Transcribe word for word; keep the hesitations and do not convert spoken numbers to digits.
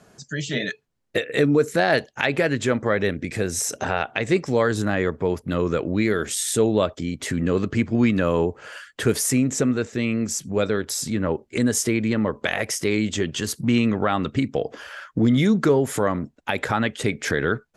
Appreciate it. And with that, I got to jump right in because uh, I think Lars and I are both know that we are so lucky to know the people we know, to have seen some of the things, whether it's, you know, in a stadium or backstage or just being around the people. When you go from iconic tape trader